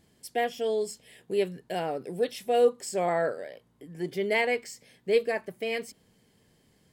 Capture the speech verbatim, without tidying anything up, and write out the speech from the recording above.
specials. We have uh, rich folks are the genetics. They've got the fancy